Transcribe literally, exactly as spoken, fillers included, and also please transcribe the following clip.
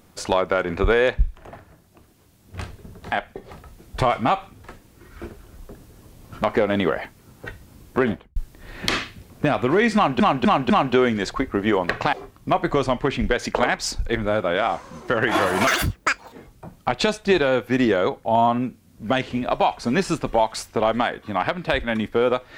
Slide that into there. App, tighten up. Not going anywhere. Brilliant. Now the reason I'm, I'm, I'm, I'm doing this quick review on the clamp, not because I'm pushing Bessey clamps, even though they are very, very nice. I just did a video on making a box, and this is the box that I made. You know, I haven't taken any further.